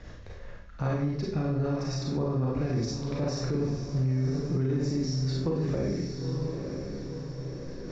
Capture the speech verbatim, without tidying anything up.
I need to add an artist to one of my playlists, classical new releases Spotify.